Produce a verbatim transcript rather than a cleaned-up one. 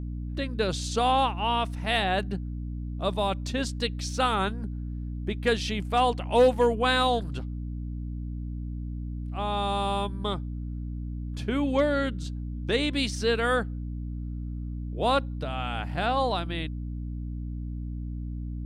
to saw off head of autistic son because she felt overwhelmed. Um, two words, babysitter. What the hell? I mean...